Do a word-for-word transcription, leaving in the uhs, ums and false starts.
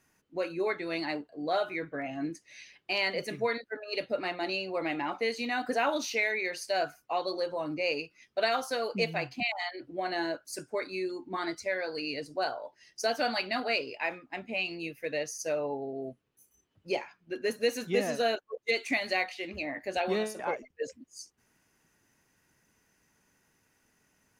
what you're doing. I love your brand. And it's important for me to put my money where my mouth is, you know, because I will share your stuff all the live long day. But I also, mm-hmm. if I can, want to support you monetarily as well. So that's why I'm like, no way, I'm I'm paying you for this. So yeah, this this is yeah. this is a legit transaction here because I want yeah, to support I, your business.